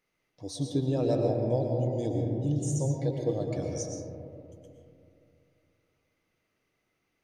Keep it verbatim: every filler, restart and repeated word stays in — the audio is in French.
Pour soutenir l'amendement numéro mille cent quatre-vingt-quinze.